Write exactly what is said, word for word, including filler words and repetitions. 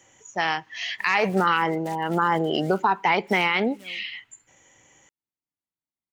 قاعد مع ال مع الدفعة بتاعتنا يعني.